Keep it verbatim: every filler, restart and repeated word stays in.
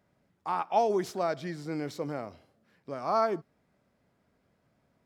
I always slide Jesus in there somehow. Like, all right,